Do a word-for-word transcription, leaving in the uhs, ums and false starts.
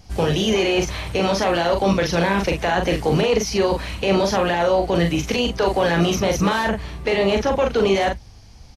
con líderes, hemos hablado con personas afectadas del comercio, hemos hablado con el distrito, con la misma SMART, pero en esta oportunidad